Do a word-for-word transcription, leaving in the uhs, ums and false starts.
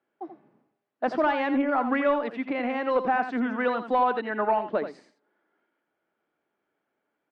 That's what I am here. I'm real. If you can't handle a pastor who's real and flawed, then you're in the wrong place.